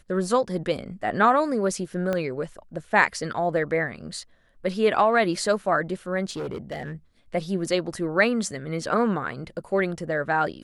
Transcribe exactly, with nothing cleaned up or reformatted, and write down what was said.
The result had been that not only was he familiar with the facts in all their bearings, but he had already so far differentiated them that he was able to arrange them in his own mind according to their value.